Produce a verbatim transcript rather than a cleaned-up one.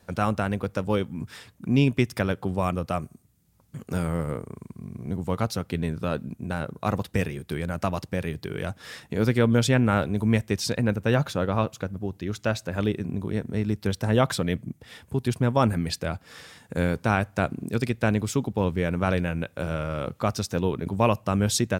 Tämä on tämä, että voi niin pitkälle kuin vaan tota, öö, niin kuin voi katsoakin, niin tota, nämä arvot periytyy ja nämä tavat periytyy. Ja, ja jotenkin on myös jännää niin kuin miettiä itse ennen tätä jaksoa aika hauskaa, että me puhuttiin just tästä, ihan li, niin kuin, ei liittynyt tähän jaksoon, niin puhuttiin just meidän vanhemmista. Ja, öö, tämä, että jotenkin tämä niin kuin sukupolvien välinen öö, katsastelu niin kuin valottaa myös sitä,